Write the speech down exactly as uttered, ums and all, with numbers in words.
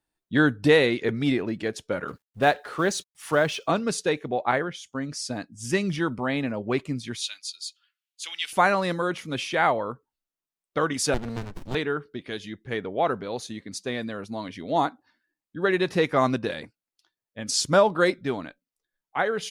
your day immediately gets better. That crisp, fresh, unmistakable Irish Spring scent zings your brain and awakens your senses. So when you finally emerge from the shower thirty-seven minutes later, because you pay the water bill so you can stay in there as long as you want, you're ready to take on the day and smell great doing it. Irish